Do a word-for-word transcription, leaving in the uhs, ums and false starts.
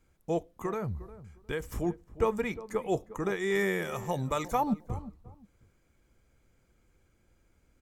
Åkle. Det er fort å vrikke åkle i håndballkamp.